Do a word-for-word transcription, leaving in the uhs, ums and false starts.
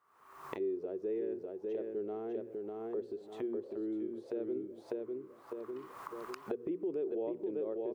is Isaiah, is Isaiah chapter nine, chapter nine, verses two verses through two seven, seven, seven, seven. The people that walked in darkness